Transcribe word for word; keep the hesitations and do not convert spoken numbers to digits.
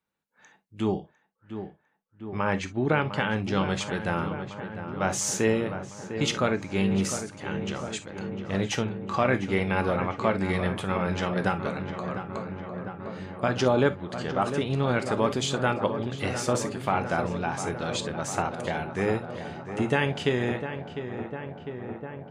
دو مجبورم که انجامش بدم و سه هیچ کار دیگه نیست که انجامش بدم. یعنی چون کار دیگه ندارم و کار دیگه نمیتونم انجام بدم دارم این کارو میکنم. و جالب بود که وقتی اینو ارتباطش دادن با اون احساسی که فرد در اون لحظه داشته و ثبت کرده، دیدن که